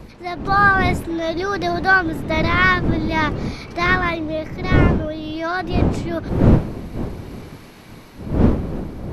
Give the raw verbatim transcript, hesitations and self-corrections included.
Bolesne ljude u dom zdravlja, dala im je hranu i odjeću.